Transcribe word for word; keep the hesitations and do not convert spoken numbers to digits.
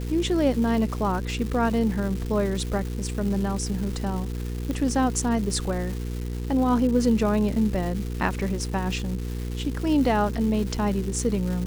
Usually at nine o'clock she brought in her employer's breakfast from the Nelson Hotel, which was outside the square, and while he was enjoying it in bed, after his fashion, she cleaned out and made tidy the sitting room.